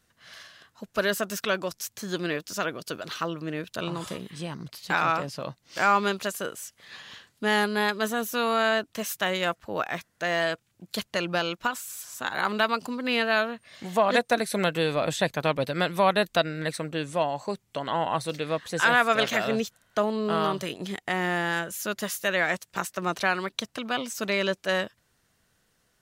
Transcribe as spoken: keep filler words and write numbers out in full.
hoppades att det skulle ha gått tio minuter, så hade det gått typ en halv minut eller oh, någonting. Jämt, tycker ja. att det är så. Ja, men precis. Men, men sen så testade jag på ett eh, kettlebell-pass så här, där man kombinerar. Var detta liksom när du var, ursäkta att arbeta, men var detta liksom du var sjutton? Ja, alltså du var precis ja, jag var väl där. Kanske nitton ja. någonting. Eh, så testade jag ett pass där man tränar med kettlebell, så det är lite